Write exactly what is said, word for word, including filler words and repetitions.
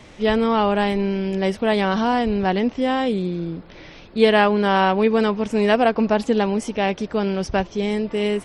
Piano ahora en la Escuela Yamaha en Valencia y, y era una muy buena oportunidad para compartir la música aquí con los pacientes